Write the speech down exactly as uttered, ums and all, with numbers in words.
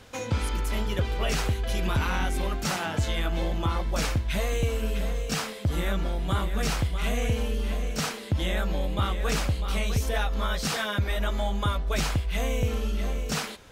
Continue to play, keep my eyes on the prize. Yeah, I'm on my way. Hey, yeah, I'm on my way. Hey, yeah, I'm on my way. Can't stop my shine, man. I'm on my way. Hey.